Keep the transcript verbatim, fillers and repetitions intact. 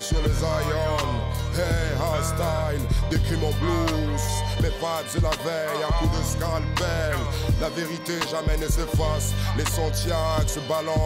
Sur les Zion, hey, hostile, décris mon blues. Mes vibes et la veille, un coup de scalpel. La vérité jamais ne s'efface. Les Santiago se balancent.